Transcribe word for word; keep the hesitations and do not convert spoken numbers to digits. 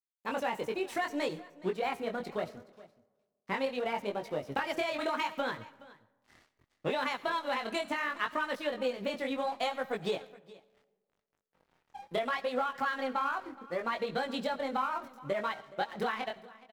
I'm gonna ask this. If you trust me, would you ask me a bunch of questions? How many of you would ask me a bunch of questions? If I just tell you we're gonna have fun. We're gonna have fun, we're gonna have a good time. I promise you it'll be an adventure you won't ever forget. There might be rock climbing involved. There might be bungee jumping involved. There might, but do I have to,